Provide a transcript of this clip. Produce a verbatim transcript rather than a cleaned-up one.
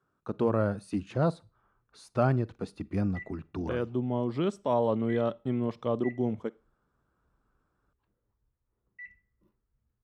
которая сейчас станет постепенно Я культурой. думаю, уже стало, но я немножко о другом хотел.